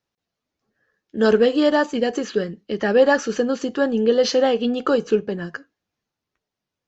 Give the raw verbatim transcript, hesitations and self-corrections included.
Norvegieraz idatzi zuen, eta berak zuzendu zituen ingelesera eginiko itzulpenak.